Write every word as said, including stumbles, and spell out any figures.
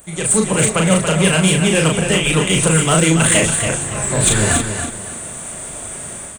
Y el fútbol español también a mí, mire Lopetegui lo que hizo en el Madrid, una gesta.